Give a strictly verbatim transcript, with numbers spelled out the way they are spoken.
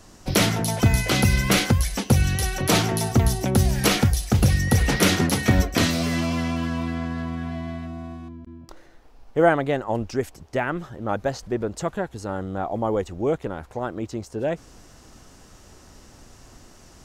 Here I am again on Drift Dam in my best bib and tucker because I'm uh, on my way to work and I have client meetings today.